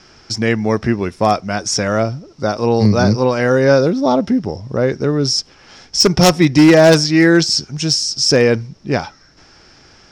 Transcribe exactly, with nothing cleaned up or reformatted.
name more people he fought. Matt Serra, that little mm-hmm. that little area. There's a lot of people, right? There was some Puffy Diaz years. I'm just saying, yeah.